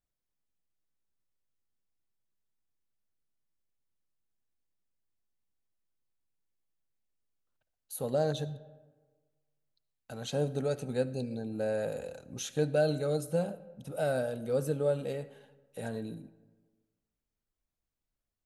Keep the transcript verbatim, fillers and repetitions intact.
بس والله انا شايف انا شايف دلوقتي بجد ان ال- مشكله بقى الجواز ده بتبقى الجواز اللي هو الايه، يعني